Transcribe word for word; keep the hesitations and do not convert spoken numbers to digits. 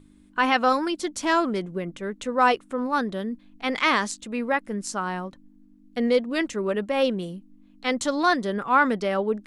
I have only to tell Midwinter to write from London and ask to be reconciled, and Midwinter would obey me, and to London Armadale would